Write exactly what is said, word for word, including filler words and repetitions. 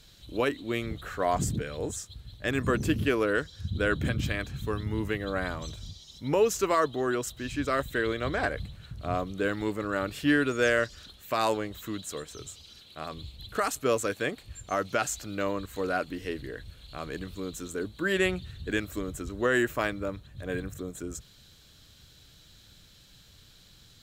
white-winged crossbills, and in particular, their penchant for moving around. Most of arboreal species are fairly nomadic. Um, they're moving around here to there, following food sources. Um, crossbills, I think, are best known for that behavior. Um, it influences their breeding, it influences where you find them, and it influences